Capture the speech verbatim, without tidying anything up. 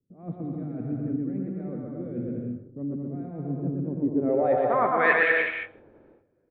Awesome God who can bring about good from the trials and difficulties in our life, some of which